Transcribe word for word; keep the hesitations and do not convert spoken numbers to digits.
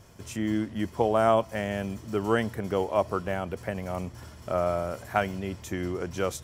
that you, you pull out, and the ring can go up or down depending on uh, how you need to adjust